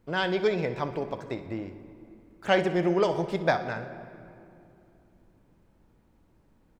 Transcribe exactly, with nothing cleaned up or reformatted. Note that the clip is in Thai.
หน้านี้ก็ยังเห็นทำตัวปกติดีใครจะไปรู้หรอกเขาคิดแบบนั้น